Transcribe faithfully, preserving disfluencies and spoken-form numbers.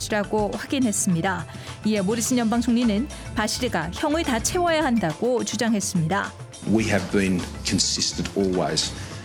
라고 확인했습니다. 이에 모리슨 연방 총리는 바시르가 형을 다 채워야 한다고 주장했습니다. We have been consistent always.